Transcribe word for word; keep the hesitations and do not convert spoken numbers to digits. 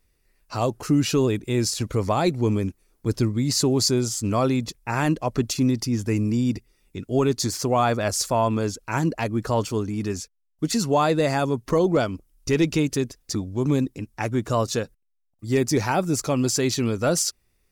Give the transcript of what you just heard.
how crucial it is to provide women with the resources, knowledge, and opportunities they need in order to thrive as farmers and agricultural leaders, which is why they have a program dedicated to women in agriculture. Here to have this conversation with us,